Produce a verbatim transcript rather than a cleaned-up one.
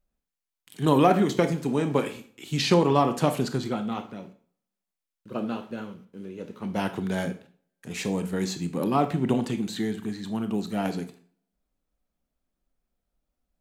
No, a lot of people expect him to win, but he, he showed a lot of toughness because he got knocked out. He got knocked down, and then he had to come back from that and show adversity. But a lot of people don't take him serious because he's one of those guys like